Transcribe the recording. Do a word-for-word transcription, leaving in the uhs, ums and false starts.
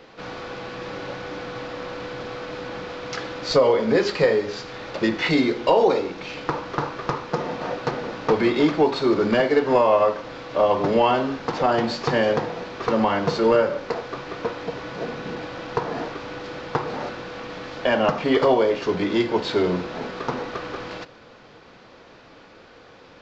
So in this case, the P O H will be equal to the negative log of one times ten to the minus eleven. And our P O H will be equal to